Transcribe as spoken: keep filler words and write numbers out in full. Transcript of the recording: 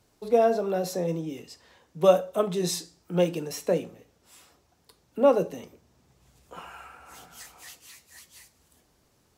guys, I'm not saying he is, but I'm just making a statement. Another thing.